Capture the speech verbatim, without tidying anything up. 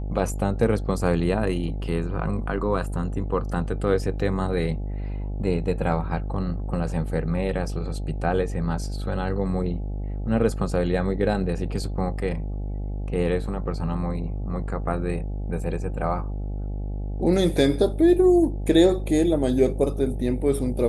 bastante responsabilidad y que es al- algo bastante importante todo ese tema de, de, de trabajar con, con las enfermeras, los hospitales y demás. Suena algo muy, una responsabilidad muy grande, así que supongo que, que eres una persona muy, muy capaz de, de hacer ese trabajo. Uno intenta, pero creo que la mayor parte del tiempo es un trabajo